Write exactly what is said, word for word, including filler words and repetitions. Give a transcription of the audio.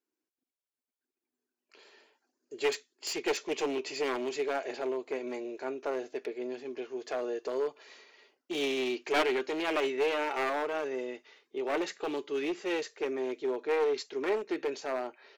Yo es- sí que escucho muchísima música, es algo que me encanta desde pequeño, siempre he escuchado de todo. Y claro, yo tenía la idea ahora de, igual es como tú dices, que me equivoqué de instrumento y pensaba,